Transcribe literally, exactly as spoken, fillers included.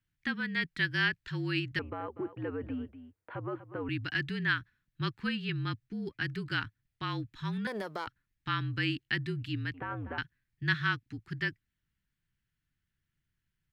ꯇꯕ ꯅꯠꯇ꯭ꯔꯒ ꯊꯧꯑꯣꯏꯗꯕ ꯎꯠꯂꯕꯗꯤ ꯊꯕꯛ ꯇꯧꯔꯤꯕ ꯑꯗꯨꯅ ꯃꯈꯣꯏꯒꯤ ꯃꯄꯨ ꯑꯗꯨꯒ ꯄꯥꯎ ꯐꯥꯎꯅꯅꯕ ꯄꯥꯝꯕꯩ ꯑꯗꯨꯒꯤ ꯃꯇꯥꯡꯗ ꯅꯍꯥꯛꯄꯨ ꯈꯨꯗꯛ